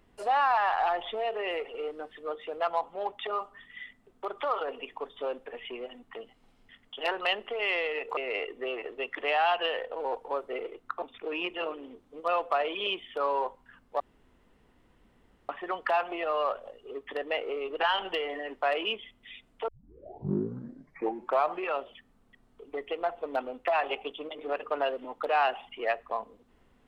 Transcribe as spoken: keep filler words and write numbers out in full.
Ayer eh, nos emocionamos mucho por todo el discurso del presidente. Realmente eh, de, de crear o, o de construir un nuevo país o, o hacer un cambio eh, trem- eh, grande en el país, son cambios de temas fundamentales que tienen que ver con la democracia, con